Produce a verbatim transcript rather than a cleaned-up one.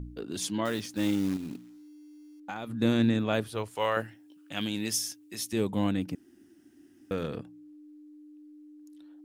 the smartest thing I've done in life so far, I mean, it's it's still growing and uh